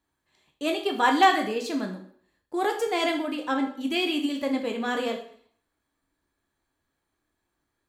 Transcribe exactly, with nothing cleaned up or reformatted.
എനിക്ക് വല്ലാതെ ദേഷ്യം വന്നു. കുറച്ചു നേരം കൂടി അവൻ ഇതേ രീതിയിൽ തന്നെ പെരുമാറിയാൽ